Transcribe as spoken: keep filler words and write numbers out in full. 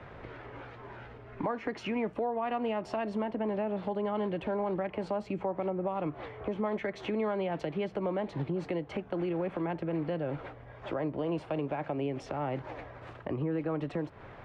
Martrix Junior four wide on the outside is Menta Benedetta holding on into turn one. Brad Keselowski four on the bottom. Here's Martrix Junior on the outside. He has the momentum. He's going to take the lead away from Menta Benedetta. So Ryan Blaney's fighting back on the inside. And here they go into turns.